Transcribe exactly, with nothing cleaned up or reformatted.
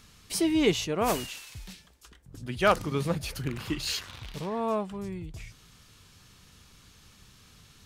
Все вещи, Равыч. Да я откуда знать твои вещи? Равыч.